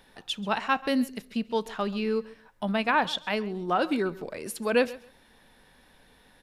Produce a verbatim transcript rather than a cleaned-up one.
What happens if people tell you, oh my gosh, I love your voice? What if